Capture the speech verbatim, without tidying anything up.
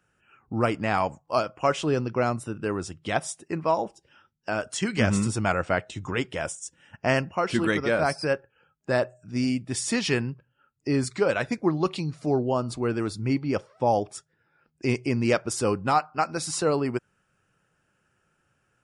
right now, uh, partially on the grounds that there was a guest involved, uh, two guests, mm-hmm. as a matter of fact, two great guests, and partially for the guests. fact that that the decision is good. I think we're looking for ones where there was maybe a fault in, in the episode, not not necessarily with